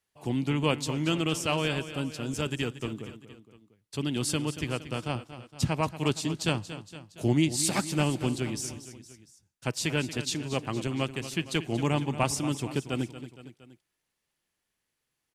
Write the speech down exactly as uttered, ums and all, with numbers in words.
곰들과 정면으로 싸워야 했던 전사들이었던 거예요. 저는 요세모티 갔다가 차 밖으로 진짜 곰이 싹 지나간 거 본 적이 있어요. 같이 간 제 친구가 방정맞게 실제 곰을 한번 봤으면 좋겠다는